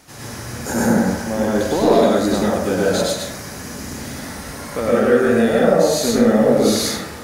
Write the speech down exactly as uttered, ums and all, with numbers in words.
My plug is not the best, but everything else, you know, is